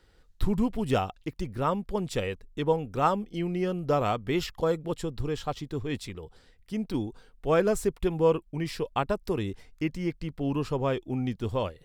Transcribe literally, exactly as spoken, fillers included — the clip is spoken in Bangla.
থুডুপুঝা একটি গ্রাম পঞ্চায়েত এবং গ্রাম ইউনিয়ন দ্বারা বেশ কয়েক বছর ধরে শাসিত হয়েছিল, কিন্তু পয়লা সেপ্টেম্বর উনিশশো আটাত্তরে এটি একটি পৌরসভায় উন্নীত হয়।